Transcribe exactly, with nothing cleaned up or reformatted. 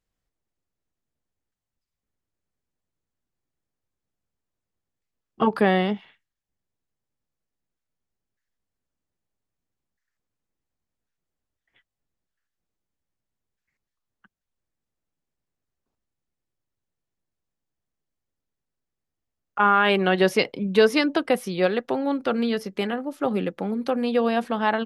Ok. Ay, no, yo, si- yo siento que si yo le pongo un tornillo, si tiene algo flojo y le pongo un tornillo, voy a aflojar